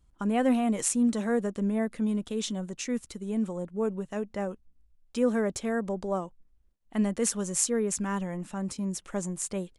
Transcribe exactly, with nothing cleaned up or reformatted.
On the other hand, it seemed to her that the mere communication of the truth to the invalid would, without doubt, deal her a terrible blow, and that this was a serious matter in Fantine's present state.